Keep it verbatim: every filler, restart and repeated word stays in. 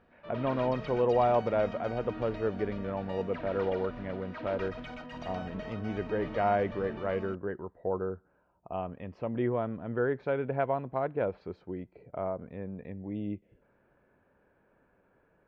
I've known Owen for a little while, but I've, I've had the pleasure of getting to know him a little bit better while working at Winsider. Um, and, and he's a great guy, great writer, great reporter, um, and somebody who I'm, I'm very excited to have on the podcast this week. Um, and, and we...